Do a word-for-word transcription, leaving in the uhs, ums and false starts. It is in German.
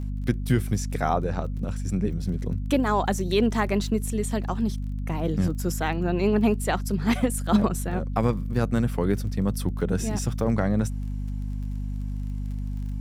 Bedürfnisgrade hat nach diesen Lebensmitteln. Genau, also jeden Tag ein Schnitzel ist halt auch nicht geil ja. sozusagen, sondern irgendwann hängt es ja auch zum Hals raus. Ja. Ja. Aber wir hatten eine Folge zum Thema Zucker. Das ja. ist auch darum gegangen, dass